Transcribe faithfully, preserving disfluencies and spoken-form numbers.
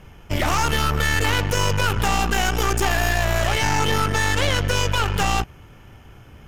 यार मेरे तू बता दे मुझे, यार मेरे तू बता।